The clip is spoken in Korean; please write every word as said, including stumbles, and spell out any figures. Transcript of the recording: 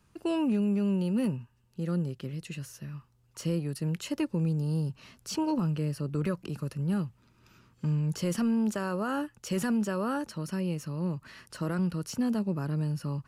팔공육육님은 이런 얘기를 해주셨어요. 제 요즘 최대 고민이 친구 관계에서 노력이거든요. 음, 제삼자와, 제삼자와 저 사이에서 저랑 더 친하다고 말하면서